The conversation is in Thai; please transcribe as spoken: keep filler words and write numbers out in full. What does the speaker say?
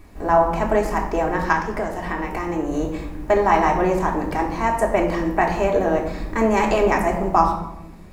เราแค่บริษัทเดียวนะคะที่เกิดสถานการณ์อย่างนี้เป็นหลายๆบริษัทเหมือนกันแทบจะเป็นทั้งประเทศเลยอันนี้เอมอยากให้คุณปอ